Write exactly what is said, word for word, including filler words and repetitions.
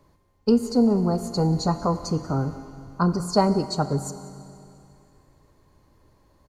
Eastern and Western Jakalteko understand each other's